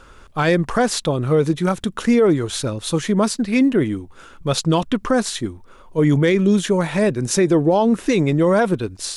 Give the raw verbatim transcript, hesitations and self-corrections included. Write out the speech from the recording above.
I impressed on her that you have to clear yourself, so she mustn't hinder you, must not depress you, or you may lose your head and say the wrong thing in your evidence.